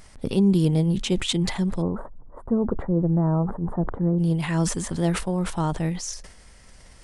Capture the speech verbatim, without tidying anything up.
The Indian and Egyptian temples still betray the mounds and subterranean houses of their forefathers.